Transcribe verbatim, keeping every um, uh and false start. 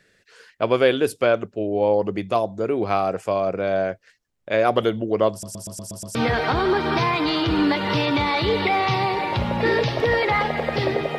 Jag var väldigt spänd på om det blir Dannero här för eh, ja, men en månad.